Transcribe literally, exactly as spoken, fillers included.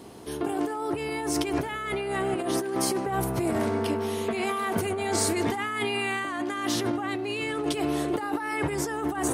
Про долгие скитания я жду тебя в пенке, и это не свидание, а наши поминки. Давай без опасности.